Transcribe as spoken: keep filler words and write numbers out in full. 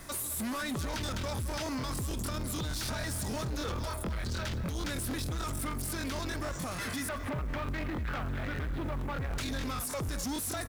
Das ist mein Junge, doch warum machst du dann so eine Scheißrunde? Du nennst mich nur nach fünfzehn ohne Rapper. Dieser Front von Medica, willst du noch mal ihnen Mask auf der Juice seit